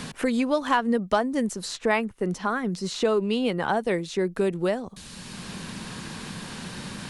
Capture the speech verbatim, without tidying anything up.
For you will have an abundance of strength and time to show me and others your goodwill.